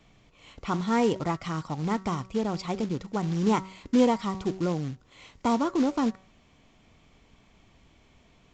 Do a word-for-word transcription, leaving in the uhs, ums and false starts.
ทำให้ราคาของหน้ากากที่เราใช้กันอยู่ทุกวันนี้เนี่ยมีราคาถูกลงแต่ว่าคุณผู้ฟัง